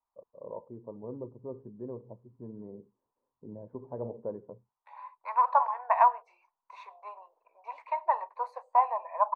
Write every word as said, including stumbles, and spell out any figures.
رقيقة. المهم الفطيرة تشدني وتحسسني إن إن هاشوف حاجة مختلفة. دي نقطة مهمة أوي دي، تشدني، دي الكلمة اللي بتوصف فعلًا العلاقة